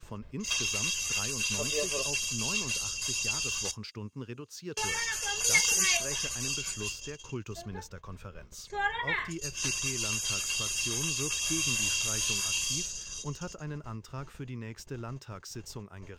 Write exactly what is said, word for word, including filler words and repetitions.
von insgesamt dreiundneunzig auf neunundachtzig Jahreswochenstunden reduziert wird. Das entspräche einem Beschluss der Kultusministerkonferenz. Auch die F D P-Landtagsfraktion wirkt gegen die Streichung aktiv und hat einen Antrag für die nächste Landtagssitzung eingereicht.